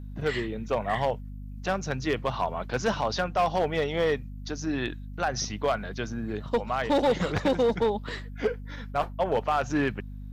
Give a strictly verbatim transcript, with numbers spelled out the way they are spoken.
特别严重，然后这样成绩也不好嘛。可是好像到后面，因为就是烂习惯了，就是我妈也然后我爸是比